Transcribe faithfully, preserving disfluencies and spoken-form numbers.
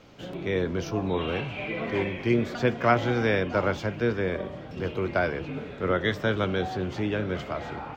Que me surt molt bé. Tinc, tinc set classes de, de receptes de, de truitades, però aquesta és la més senzilla i més fàcil.